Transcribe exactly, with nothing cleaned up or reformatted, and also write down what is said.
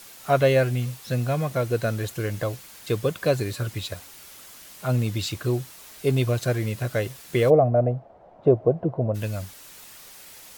आदायारनि जोंगा-मागा गोदान रेस्टुरेन्टआव जोबोद गाज्रि सारभिसआ। आंनि बिसिखौ एनिभार्सारिनि थाखाय बेयाव लांनानै जोबोद दुखु मोनदों आं।